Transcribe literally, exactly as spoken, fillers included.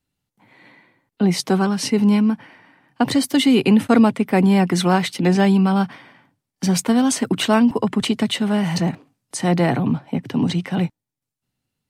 Listovala si v něm a přestože ji informatika nějak zvlášť nezajímala, zastavila se u článku o počítačové hře, C D ROM, jak tomu říkali.